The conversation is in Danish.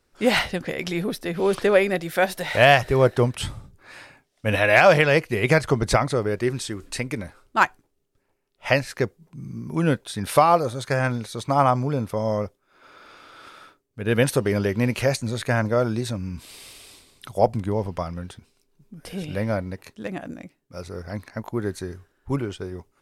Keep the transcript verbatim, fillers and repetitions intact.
Ja, det kan jeg ikke lige huske det i hovedet. Det var en af de første. Ja, det var dumt. Men han er jo heller ikke, det er ikke hans kompetence at være defensivt tænkende. Nej. Han skal udnytte sin fart, og så skal han, så snart han har muligheden for at, med det venstre ben at lægge den ind i kassen, så skal han gøre det ligesom Robben gjorde for Bayern München. Det... Længere er den ikke. Længere er den ikke. Altså, han, han kunne det til hudløshed jo.